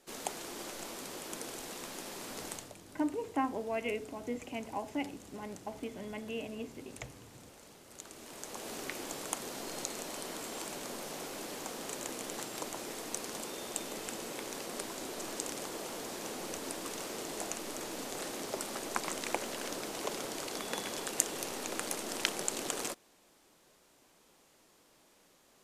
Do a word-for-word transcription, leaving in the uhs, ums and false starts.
Company staff avoided reporters camped outside its office on Monday and yesterday.